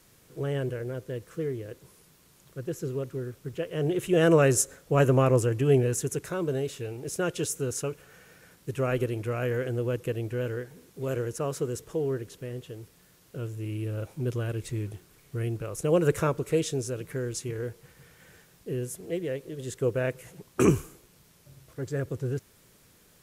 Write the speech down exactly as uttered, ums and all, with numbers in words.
land are not that clear yet. But this is what we're projecting. And if you analyze why the models are doing this, it's a combination. It's not just the, so, the dry getting drier and the wet getting dreader, wetter. It's also this poleward expansion of the uh, mid-latitude rain belts. Now, one of the complications that occurs here is, maybe I would just go back, for example, to this.